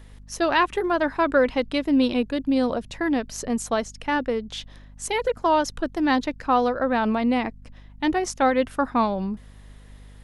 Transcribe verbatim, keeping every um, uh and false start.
So after Mother Hubbard had given me a good meal of turnips and sliced cabbage, Santa Claus put the magic collar around my neck, and I started for home.